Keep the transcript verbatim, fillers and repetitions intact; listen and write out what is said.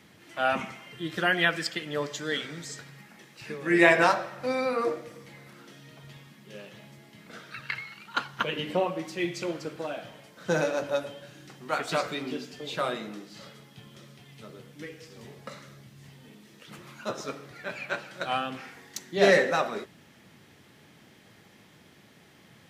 Um, you can only have this kit in your dreams. Rihanna. Uh. Yeah. But you can't be too tall to play it. Wrapped up in just chains. Mixed um, yeah. yeah, lovely.